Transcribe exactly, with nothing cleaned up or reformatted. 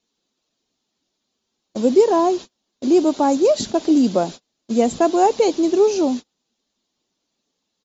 Выбирай, либо поешь, как либо, я с тобой опять не дружу.